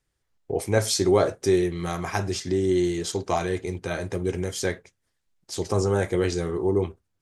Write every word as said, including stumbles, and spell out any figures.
وفي نفس الوقت ما ما حدش ليه سلطة عليك، انت انت مدير نفسك، سلطان زمانك يا باشا زي ما بيقولوا.